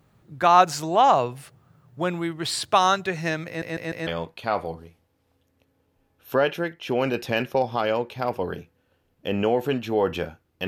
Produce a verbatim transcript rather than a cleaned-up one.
God's love when we respond to him in, in, in, in Calvary. Frederick joined the tenth Ohio Cavalry in northern Georgia